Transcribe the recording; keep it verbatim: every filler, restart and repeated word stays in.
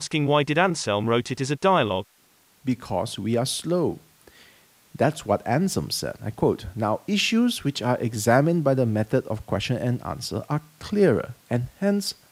asking why did Anselm wrote it as a dialogue? Because we are slow. That's what Anselm said. I quote, "Now, issues which are examined by the method of question and answer are clearer, and hence